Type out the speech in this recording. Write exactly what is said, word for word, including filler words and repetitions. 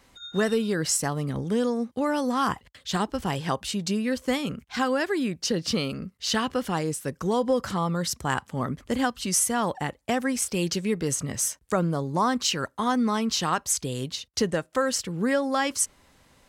Whether you're selling a little or a lot, Shopify helps you do your thing, however you cha-ching. Shopify is the global commerce platform that helps you sell at every stage of your business. From the launch your online shop stage to the first real life